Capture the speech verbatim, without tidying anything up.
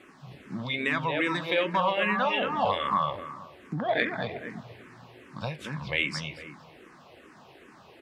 we never, never really fell behind at all. Huh? Right. Right. Well, that's, that's amazing. amazing.